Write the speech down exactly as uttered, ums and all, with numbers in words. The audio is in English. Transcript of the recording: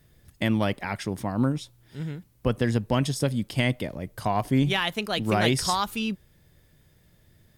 and like actual farmers. Mm-hmm. But there's a bunch of stuff you can't get, like coffee. Yeah, I think like, rice, like coffee.